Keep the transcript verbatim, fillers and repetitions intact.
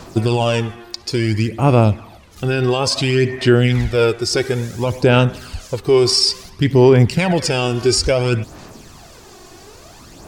the line to the other. And then last year, during the, the second lockdown, of course, people in Campbelltown discovered